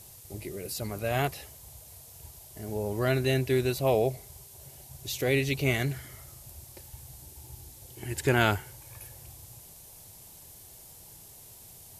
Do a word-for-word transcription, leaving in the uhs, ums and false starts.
We'll get rid of some of that, and we'll run it in through this hole as straight as you can. It's gonna